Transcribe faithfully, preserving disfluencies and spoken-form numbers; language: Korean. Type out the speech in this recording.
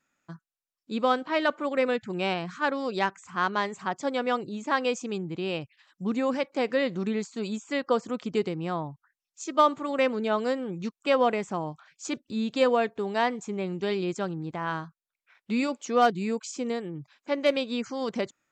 이번 파일럿 프로그램을 통해 하루 약 사만 사천여 명 이상의 시민들이 무료 혜택을 누릴 수 있을 것으로 기대되며 시범 프로그램 운영은 육 개월에서 십이 개월 동안 진행될 예정입니다. 뉴욕주와 뉴욕시는 팬데믹 이후 대